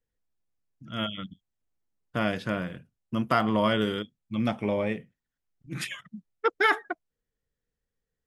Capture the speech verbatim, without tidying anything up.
อ่าใช่ใช่น้ำตาลร้อยหรือน้ำหนักร้อย